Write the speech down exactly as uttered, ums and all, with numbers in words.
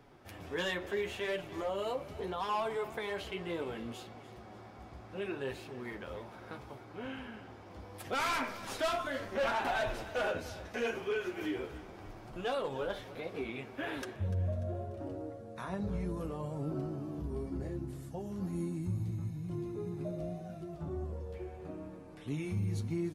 Really appreciate love and all your fancy doings. Look at this weirdo. Ah! Stop it! What is the video? No, that's gay. And you alone were meant for me. Please give